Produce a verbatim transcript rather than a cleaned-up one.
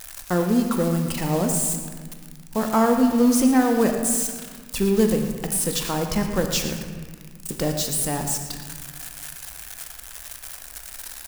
Are we growing callous? Or are we losing our wits through living at such high temperature? The Duchess asked.